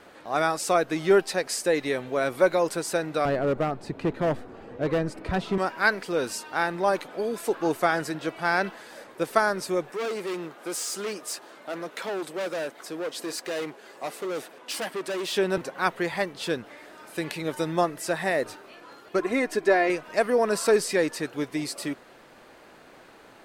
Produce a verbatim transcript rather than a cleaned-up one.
I'm outside the Urtex Stadium where Vegalta Sendai are about to kick off against Kashima Antlers, and like all football fans in Japan, the fans who are braving the sleet and the cold weather to watch this game are full of trepidation and apprehension, thinking of the months ahead. But here today, everyone associated with these two